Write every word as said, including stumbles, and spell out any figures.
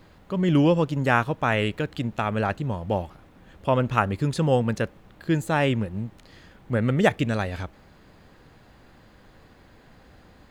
ก็ไม่รู้ว่าพอกินยาเข้าไปก็กินตามเวลาที่หมอบอกพอมันผ่านไปครึ่งชั่วโมงมันจะขึ้นไส้เหมือนเหมือนมันไม่อยากกินอะไรอะครับ